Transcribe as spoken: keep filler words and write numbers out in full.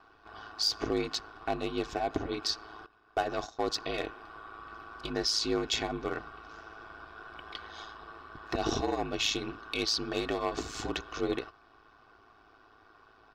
spread and evaporate by the hot air in the sealed chamber. The whole machine is made of food-grade